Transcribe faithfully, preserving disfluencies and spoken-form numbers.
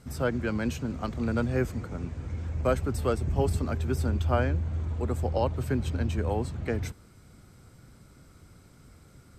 zeigen, wie wir Menschen in anderen Ländern helfen können. Beispielsweise Posts von Aktivistinnen teilen oder vor Ort befindlichen N G Os Geld spenden.